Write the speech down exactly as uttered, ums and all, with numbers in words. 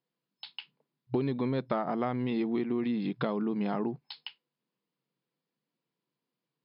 Onígun mẹ́ta alámì ewé lórí ìyíká olómi aró.